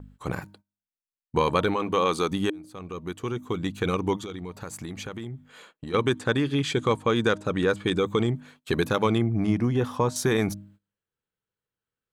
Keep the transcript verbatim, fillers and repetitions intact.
کند. باورمان به آزادی انسان را به طور کلی کنار بگذاریم و تسلیم شویم یا به طریقی شکاف‌هایی در طبیعت پیدا کنیم که بتوانیم نیروی خاص انسان